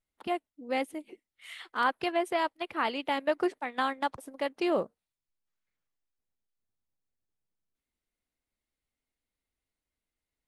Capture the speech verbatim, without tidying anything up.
क्या वैसे आप क्या वैसे अपने खाली टाइम में कुछ पढ़ना वढ़ना पसंद करती हो?